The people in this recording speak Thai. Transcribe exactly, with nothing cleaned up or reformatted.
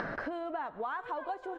คือแบบว่าเขาก็ช่วย